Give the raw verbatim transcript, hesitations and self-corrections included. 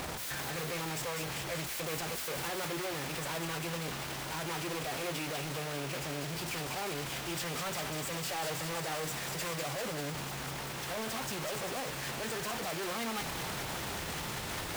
I got to bang on my story every single time. I have not been doing that because I have not given it, I have not given it that energy that he's been willing to get from me. He keeps trying to call me, he keeps trying to contact me, sending shadows, sending all dollars to try to get a hold of me. I don't want to talk to you, bro, for what? What is there to talk about? You're lying on my...